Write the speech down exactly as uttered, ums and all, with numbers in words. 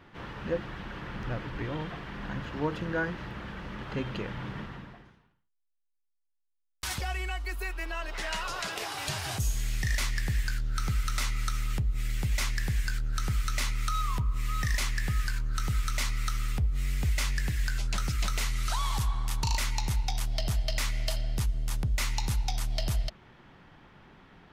Yep, that would be all. Thanks for watching, guys. Take care.